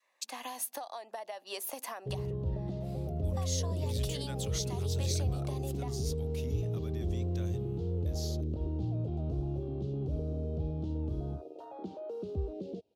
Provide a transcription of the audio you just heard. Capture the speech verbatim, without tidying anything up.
بیشتر از تا آن بدوی ستمگر و شاید که این مشتری به شنیدن